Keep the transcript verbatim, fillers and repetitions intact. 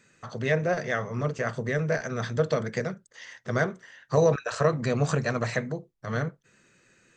يعقوبيان ده يعني عمارة يعقوبيان ده انا حضرته قبل كده. تمام. هو من اخراج مخرج انا بحبه. تمام.